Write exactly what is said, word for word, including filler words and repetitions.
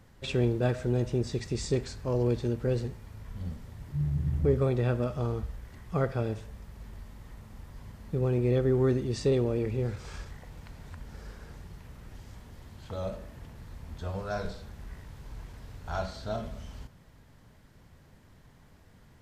Lecturing back from nineteen sixty-six all the way to the present. Mm. We're going to have a uh, archive. We want to get every word that you say while you're here. So, Jonas, Assam.